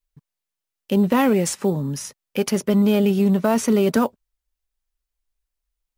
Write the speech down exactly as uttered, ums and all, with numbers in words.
In various forms, it has been nearly universally adopted.